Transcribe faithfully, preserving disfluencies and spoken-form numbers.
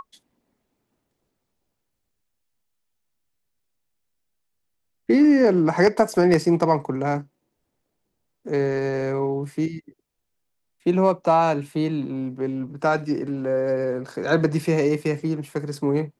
في الحاجات بتاعت اسماعيل ياسين طبعا كلها. آه، وفي في اللي هو بتاع الفيل ال- بتاع دي ال- الخ- العلبة دي فيها ايه، فيها فيل مش فاكر اسمه ايه.